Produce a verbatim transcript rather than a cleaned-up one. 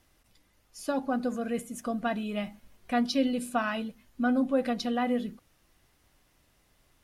So quanto vorresti scomparire, cancelli file, ma non puoi cancellare il ricordo.